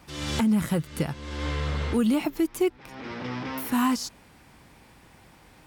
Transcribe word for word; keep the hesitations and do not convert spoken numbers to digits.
أنا أخذته ولعبتك فاش.